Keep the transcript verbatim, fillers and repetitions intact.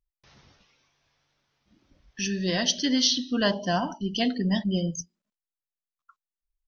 Je vais acheter des chipolatas et quelques merguez.